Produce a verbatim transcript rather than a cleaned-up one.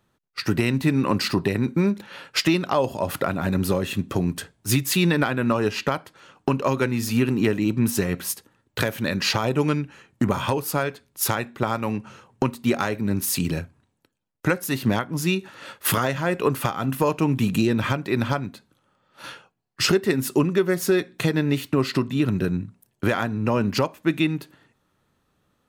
Studentinnen und Studenten stehen auch oft an einem solchen Punkt. Sie ziehen in eine neue Stadt und organisieren ihr Leben selbst, treffen Entscheidungen über Haushalt, Zeitplanung und die eigenen Ziele. Plötzlich merken sie, Freiheit und Verantwortung, die gehen Hand in Hand. Schritte ins Ungewisse kennen nicht nur Studierenden. Wer einen neuen Job beginnt,